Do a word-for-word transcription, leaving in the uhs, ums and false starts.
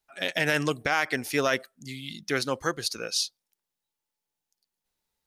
and then look back and feel like you, there's no purpose to this.